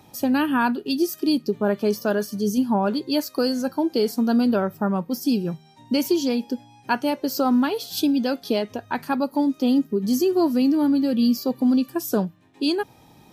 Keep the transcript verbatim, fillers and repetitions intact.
ser narrado e descrito para que a história se desenrole e as coisas aconteçam da melhor forma possível. Desse jeito, até a pessoa mais tímida ou quieta acaba com o tempo desenvolvendo uma melhoria em sua comunicação e na